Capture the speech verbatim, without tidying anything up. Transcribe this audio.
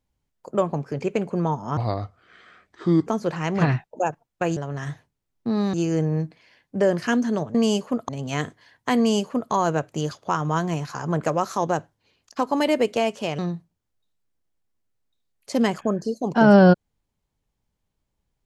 โดนข่มขืนที่เป็นคุณหมออะฮะคือตอนสุดท้ายเหมือนเขาค่ะแบบไปแล้วนะอืมยืนเดินข้ามถนนนี่คุณออยอย่างเงี้ยอันนี้คุณออยแบบตีความว่าไงคะเหมือนกับว่าเขาแบบเขาก็ไม่ได้ไปแก้แค้นอืมใช่ไหมคนที่ข่มขืนเออ